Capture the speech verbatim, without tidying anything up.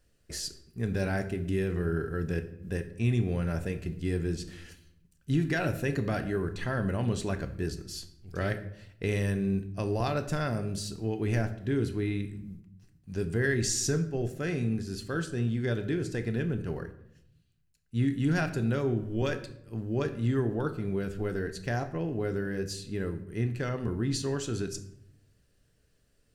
that I could give, or, or that, that anyone I think could give, is you've got to think about your retirement almost like a business, right? And a lot of times what we have to do is we, the very simple things is, first thing you got to do is take an inventory. You you have to know what what you're working with, whether it's capital, whether it's, you know, income or resources. It's